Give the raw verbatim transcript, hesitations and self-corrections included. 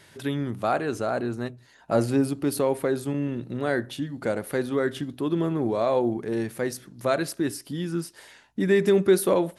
entra em várias áreas, né? Às vezes o pessoal faz um, um artigo, cara, faz o artigo todo manual, é, faz várias pesquisas, e daí tem um pessoal